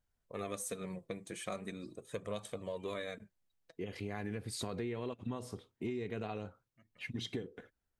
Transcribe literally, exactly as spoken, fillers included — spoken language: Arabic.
وانا بس اللي ما كنتش عندي الخبرات في الموضوع يعني. يا اخي يعني لا في السعوديه ولا في مصر، ايه يا جدع ده؟ مش مشكله.